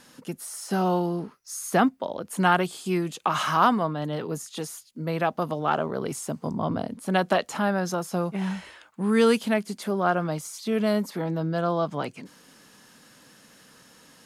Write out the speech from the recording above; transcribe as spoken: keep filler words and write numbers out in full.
It's so simple. It's not a huge aha moment. It was just made up of a lot of really simple moments. And at that time, I was also yeah. really connected to a lot of my students. We were in the middle of like